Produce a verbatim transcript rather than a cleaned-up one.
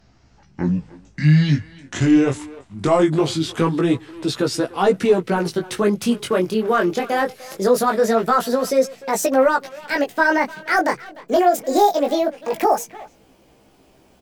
An E K F Diagnostics Company discuss their I P O plans for twenty twenty-one. Check that out. There's also articles on Vast Resources, uh, Sigma Rock, Amit Pharma, Alba, Minerals, Year in Review, and of course,